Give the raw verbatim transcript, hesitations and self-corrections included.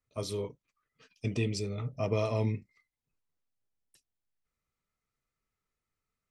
Also in dem Sinne. Aber ähm,